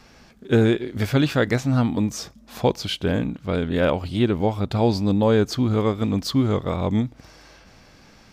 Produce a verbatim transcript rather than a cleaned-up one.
äh, wir völlig vergessen haben, uns vorzustellen, weil wir ja auch jede Woche tausende neue Zuhörerinnen und Zuhörer haben.